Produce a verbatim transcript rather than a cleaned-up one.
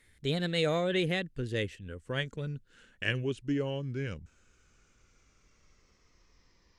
The enemy already had possession of Franklin and was beyond them.